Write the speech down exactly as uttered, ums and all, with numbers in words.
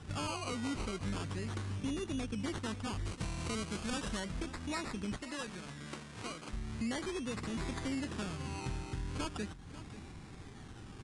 All are roof open objects. You need to make additional props, so that the threshold fits flush against the door joint. First, measure the distance between the cones. Prop